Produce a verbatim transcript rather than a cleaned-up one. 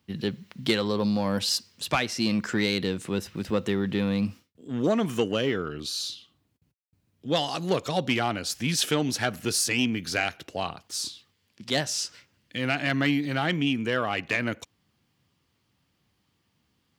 to get a little more s- spicy and creative with, with what they were doing. One of the layers... Well, look, I'll be honest. These films have the same exact plots. Yes. And I, I mean, and I mean they're identical.